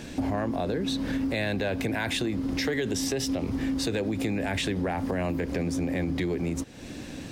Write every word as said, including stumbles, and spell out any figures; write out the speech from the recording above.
harm others and uh, can actually trigger the system so that we can actually wrap around victims and, and do what needs.